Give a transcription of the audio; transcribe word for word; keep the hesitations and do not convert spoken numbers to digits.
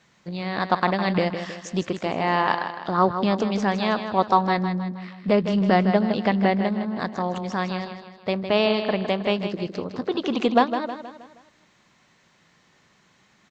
atau kadang ada sedikit kayak lauknya tuh misalnya potongan daging bandeng, ikan bandeng, atau misalnya tempe, kering tempe gitu-gitu. Tapi dikit-dikit banget.